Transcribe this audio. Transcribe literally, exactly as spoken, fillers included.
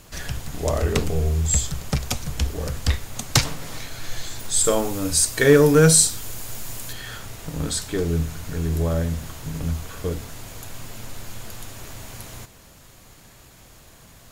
variables work. So I'm gonna scale this. I'm gonna scale it really wide. I'm gonna put